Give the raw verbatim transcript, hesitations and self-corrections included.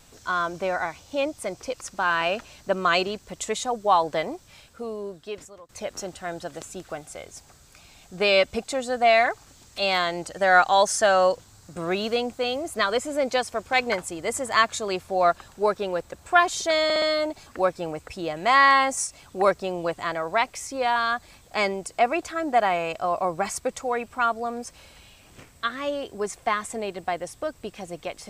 Um, there are hints and tips by the mighty Patricia Walden, who gives little tips in terms of the sequences. The pictures are there, and there are also breathing things. Now, this isn't just for pregnancy. This is actually for working with depression, working with P M S, working with anorexia, and every time that I, or, or respiratory problems. I was fascinated by this book because it gets